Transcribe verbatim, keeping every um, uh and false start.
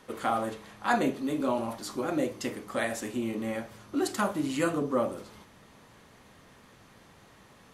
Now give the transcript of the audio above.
for college. I make them, they going off to school. I make take a class or here and there. But let's talk to these younger brothers.